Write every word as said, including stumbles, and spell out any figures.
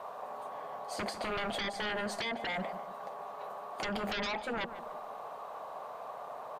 sixty-one Chelsea and Stanford. Thank you for watching it.